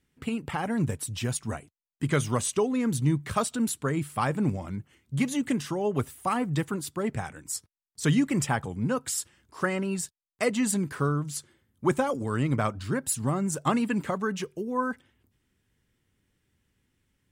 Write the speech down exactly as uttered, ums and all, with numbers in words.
paint pattern that's just right. Because Rust-Oleum's new Custom Spray five in one gives you control with five different spray patterns. So you can tackle nooks, crannies, edges, and curves without worrying about drips, runs, uneven coverage, or